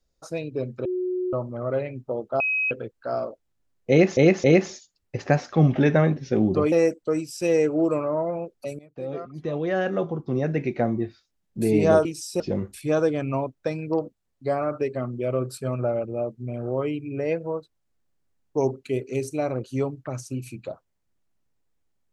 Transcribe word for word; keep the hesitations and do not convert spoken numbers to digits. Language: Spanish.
y te entregan los mejores encocados de pescado. Es, es, es, estás completamente seguro. Estoy, estoy seguro, ¿no? En este Te, caso, te voy a dar la oportunidad de que cambies de fíjate, opción. fíjate que no tengo ganas de cambiar opción, la verdad. Me voy lejos porque es la región pacífica.